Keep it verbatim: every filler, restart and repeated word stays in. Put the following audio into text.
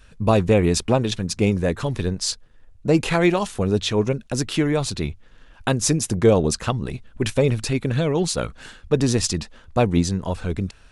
By various blandishments gained their confidence. They carried off one of the children as a curiosity, and since the girl was comely, would fain have taken her also, but desisted by reason of her contempt.